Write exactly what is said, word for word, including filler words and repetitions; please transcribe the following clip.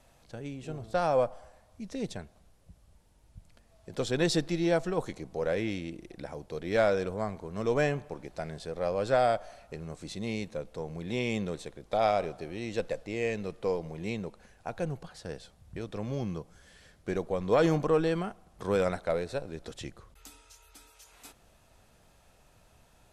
ahí, yo no estaba, y te echan. Entonces en ese tira y afloje, que por ahí las autoridades de los bancos no lo ven, porque están encerrados allá, en una oficinita, todo muy lindo, el secretario te ve, ya te atiendo, todo muy lindo. Acá no pasa eso, es otro mundo. Pero cuando hay un problema, ruedan las cabezas de estos chicos.